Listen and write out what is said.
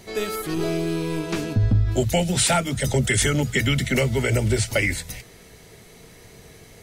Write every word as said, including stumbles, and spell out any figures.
O povo sabe o que aconteceu no período que nós governamos esse país.